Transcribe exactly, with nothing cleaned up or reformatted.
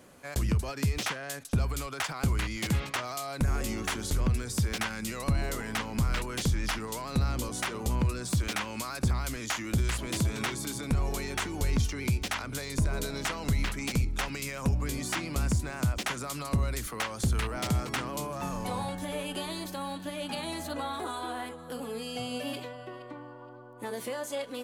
With your body in check, loving all the time with you. But now you've just gone missing and you're airing all my wishes. You're online but still won't listen. All my time is you dismissing. This isn't no way a two-way street. I'm playing sad and it's on repeat. Got me here hoping you see my snap, cause I'm not ready for us to ride, no. Don't play games, don't play games with my heart. Ooh-wee. Now the feels hit me